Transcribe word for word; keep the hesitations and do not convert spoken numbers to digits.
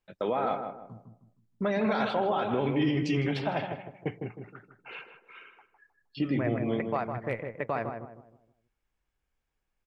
แต่ว่าไม่งั้นก็อาจเขาอาจดวงดีจริงๆก็ได้คิดอีเหมือนเหมือนกมุมหนึ่งแต่ก่อนเคยแต่ก่อน